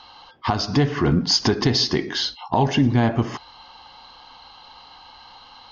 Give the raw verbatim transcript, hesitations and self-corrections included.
has different statistics, altering their performance.